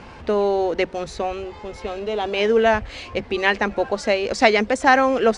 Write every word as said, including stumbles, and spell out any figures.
de punción, punción de la médula espinal tampoco se, o sea, ya empezaron los